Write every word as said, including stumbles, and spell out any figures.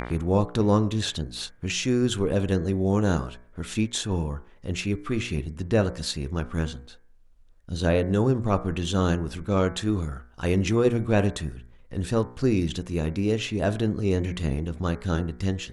He had walked a long distance. Her shoes were evidently worn out, her feet sore, and she appreciated the delicacy of my presence. As I had no improper design with regard to her, I enjoyed her gratitude and felt pleased at the idea she evidently entertained of my kind attention.